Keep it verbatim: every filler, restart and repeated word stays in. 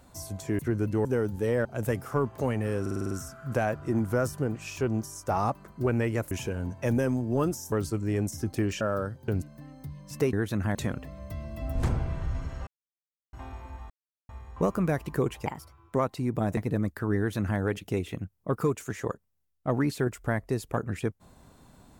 through the door. They're there. I think her point is that investment shouldn't stop when they get the and then once members of the institution are staters and higher tuned. Welcome back to CoachCast, brought to you by the Academic Careers in Higher Education, or COACH for short, a research practice partnership.